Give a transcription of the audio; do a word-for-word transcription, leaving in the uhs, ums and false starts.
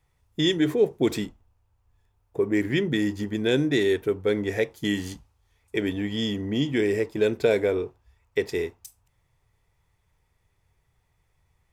yimɓe fof poti ko ɓe rimɓe e jibinande to bange hakkeji eɓe jogii miijo e hakkilantagal ete